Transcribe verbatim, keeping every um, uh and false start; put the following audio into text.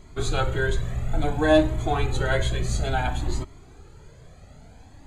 receptors, and the red points are actually synapses.